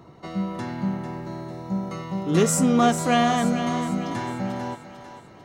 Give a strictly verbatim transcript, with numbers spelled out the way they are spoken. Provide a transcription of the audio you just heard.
Listen, my friend,